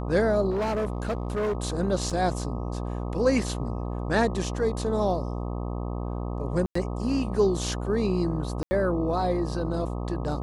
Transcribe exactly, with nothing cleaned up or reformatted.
There are a lot of cutthroats and assassins, policemen, magistrates and all. But when the eagle screams, they're wise enough to duck.